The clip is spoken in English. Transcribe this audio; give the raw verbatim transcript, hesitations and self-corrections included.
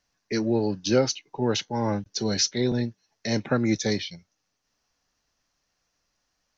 it will just correspond to a scaling and permutation.